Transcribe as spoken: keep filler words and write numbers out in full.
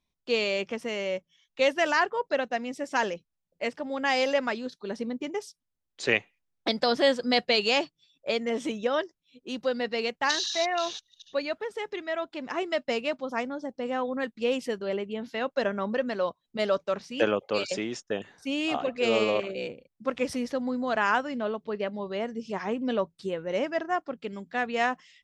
que, que, se, que es de largo, pero también se sale. Es como una L mayúscula, ¿sí me entiendes? Sí. Entonces me pegué en el sillón y pues me pegué tan feo. Pues yo pensé primero que, ay, me pegué, pues ay, no se pega uno el pie y se duele bien feo, pero no, hombre, me lo, me lo torcí. Te lo torciste. Eh, sí, ay, porque, porque se hizo muy morado y no lo podía mover. Dije, ay, me lo quiebré, ¿verdad? Porque nunca había